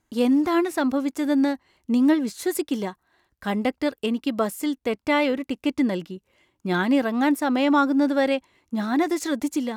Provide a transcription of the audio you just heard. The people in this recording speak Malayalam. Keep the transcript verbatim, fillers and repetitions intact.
എന്താണ് സംഭവിച്ചതെന്ന് നിങ്ങൾ വിശ്വസിക്കില്ല! കണ്ടക്ടർ എനിക്ക് ബസിൽ തെറ്റായ ഒരു ടിക്കറ്റ് നൽകി, ഞാൻ ഇറങ്ങാൻ സമയമാകുന്നത് വരെ ഞാൻ അത് ശ്രദ്ധിച്ചില്ല.